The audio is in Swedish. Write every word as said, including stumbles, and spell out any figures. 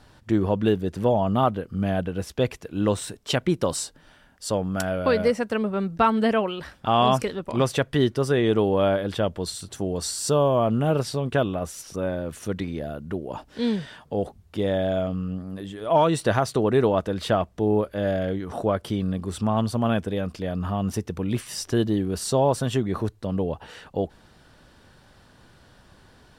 Du har blivit varnad med respekt Los Chapitos. Som, Oj, det sätter de upp en banderoll. Ja, skriver på. Los Chapitos är ju då El Chapos två söner som kallas för det då. Mm. Och eh, ja, just det, här står det då att El Chapo, eh, Joaquin Guzman som han heter egentligen, han sitter på livstid i U S A sedan tjugo sjutton då. Och